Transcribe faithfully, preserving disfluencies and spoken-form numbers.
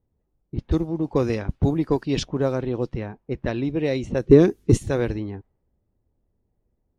Iturburu-kodea publikoki eskuragarri egotea eta librea izatea ez da berdina.